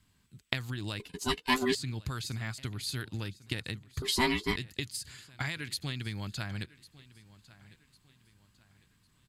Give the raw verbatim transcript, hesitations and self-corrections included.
every like it's like every single person has to assert like get a percentage. It, it's I had it explained to me one time, and it